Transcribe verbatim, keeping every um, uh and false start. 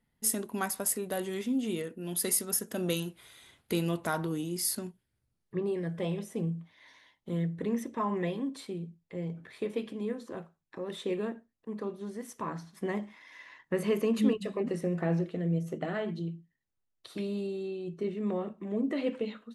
acontecendo com mais facilidade hoje em dia. Não sei se você também tem notado isso. Menina, tenho sim. É, principalmente é, porque fake news, a- ela chega em todos os espaços, né? Mas recentemente Uhum. aconteceu um caso aqui na minha cidade que teve mo- muita repercussão.